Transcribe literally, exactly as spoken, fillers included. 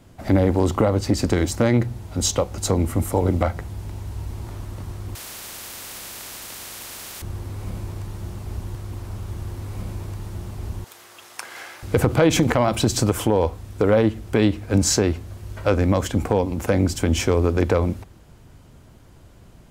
enables gravity to do its thing and stop the tongue from falling back. If a patient collapses to the floor, their A, B and C are the most important things to ensure that they don't